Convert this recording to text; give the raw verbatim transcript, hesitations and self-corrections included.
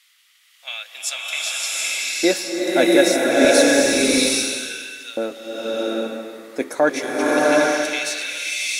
Uh, in some cases, if I guess the base, uh, the, the cartridge.